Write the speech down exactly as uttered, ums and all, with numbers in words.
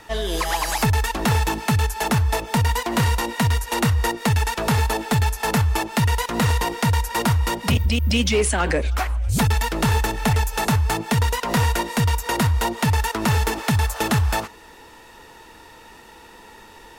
D J Sagar.